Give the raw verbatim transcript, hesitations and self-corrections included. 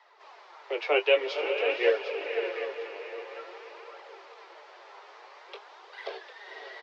I'm going to try to demonstrate that here.